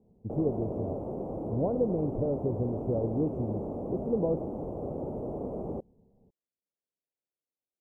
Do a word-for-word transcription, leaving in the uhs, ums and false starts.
Two of this show. One of the main characters in the show, Richie, is for the most